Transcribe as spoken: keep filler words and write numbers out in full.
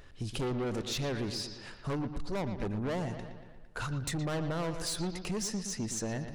He came where the cherries hung plump and red. "Come to my mouth, sweet kisses," he said.